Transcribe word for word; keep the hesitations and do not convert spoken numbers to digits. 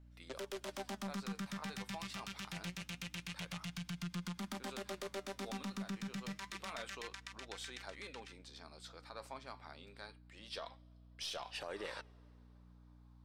低哦，但是它这个方向盘太大，就是我们的感觉就是说，一般来说，如果是一台运动型指向的车，它的方向盘应该比较小，小一点。